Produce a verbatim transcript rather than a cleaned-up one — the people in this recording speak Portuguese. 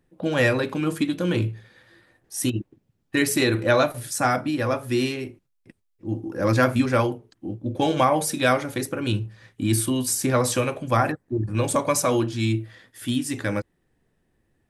com ela e com meu filho também. Sim. Terceiro, ela sabe, ela vê, o- ela já viu já o, o, o quão mal o cigarro já fez pra mim. E isso se relaciona com várias coisas, não só com a saúde física, mas